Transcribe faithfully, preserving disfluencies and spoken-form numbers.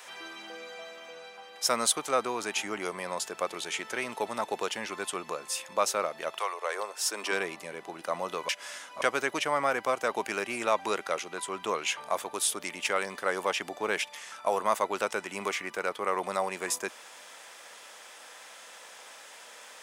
S-a născut la douăzeci iulie o mie nouă sute patruzeci și trei în comuna Copăceni, județul Bălți, Basarabia, actualul raion Sângerei din Republica Moldova. Și-a petrecut cea mai mare parte a copilăriei la Bârca, județul Dolj. A făcut studii liceale în Craiova și București. A urmat Facultatea de Limbă și Literatură Română a Universității